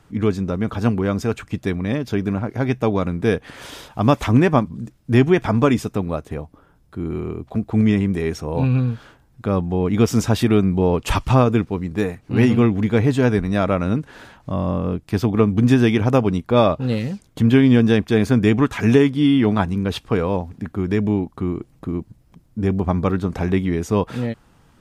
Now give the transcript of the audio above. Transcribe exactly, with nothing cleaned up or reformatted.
이루어진다면 가장 모양새가 좋기 때문에 저희들은 하겠다고 하는데 아마 당내 반, 내부의 반발이 있었던 것 같아요. 그 국민의힘 내에서. 음. 그러니까 뭐 이것은 사실은 뭐 좌파들 법인데 왜 이걸 우리가 해줘야 되느냐라는 어 계속 그런 문제 제기를 하다 보니까 네. 김종인 위원장 입장에서는 내부를 달래기용 아닌가 싶어요. 그 내부 그 그 내부 반발을 좀 달래기 위해서. 네.